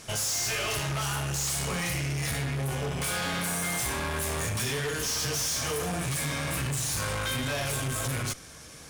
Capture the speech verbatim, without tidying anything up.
a silver swaying road, and there's just no use in that